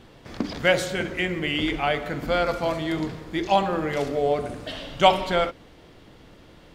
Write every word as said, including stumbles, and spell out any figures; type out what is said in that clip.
Vested in me, I confer upon you the honorary award, Doctor